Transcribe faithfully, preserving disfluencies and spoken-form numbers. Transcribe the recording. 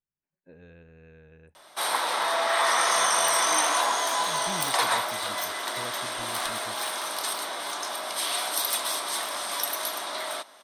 Eee... Dużo po prostu zników.